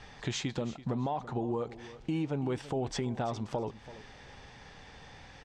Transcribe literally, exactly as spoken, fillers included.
because she's done remarkable work even with fourteen thousand followers.